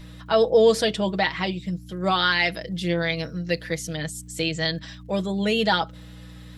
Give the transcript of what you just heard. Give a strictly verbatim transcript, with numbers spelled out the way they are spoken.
I will also talk about how you can thrive during the Christmas season or the lead up